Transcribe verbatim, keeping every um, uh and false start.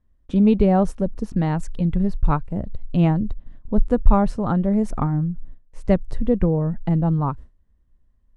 Jimmie Dale slipped his mask into his pocket and, with the parcel under his arm, stepped to the door and unlocked it.